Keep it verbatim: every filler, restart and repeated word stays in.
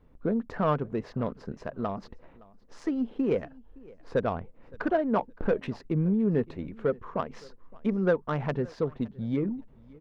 Growing tired of this nonsense at last, "See here," said I, "could I not purchase immunity for a price, even though I had assaulted you?"